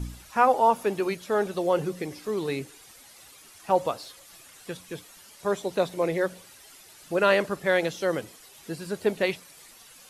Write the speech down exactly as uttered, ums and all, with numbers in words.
How often do we turn to the one who can truly help us? Just, just personal testimony here. When I am preparing a sermon, this is a temptation.